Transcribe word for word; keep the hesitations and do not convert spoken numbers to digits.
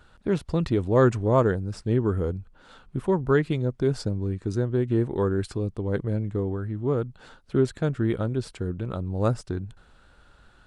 There is plenty of large water in this neighborhood. Before breaking up the assembly, Cazembe gave orders to let the white man go where he would, through his country undisturbed and unmolested.